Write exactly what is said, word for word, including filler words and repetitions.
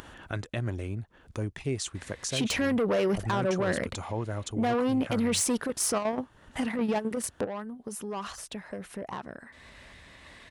and Emmeline, though pierced with vexation, she turned away without no a word, but to hold out a knowing in her secret soul that her youngest born was lost to her forever.